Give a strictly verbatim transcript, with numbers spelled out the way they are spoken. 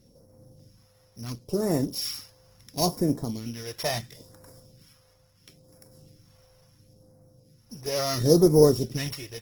Now plants often come under attack. There are herbivores aplenty that